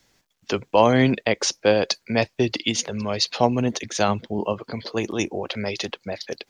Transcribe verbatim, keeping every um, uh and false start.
The BoneXpert method is the most prominent example of a completely automated method.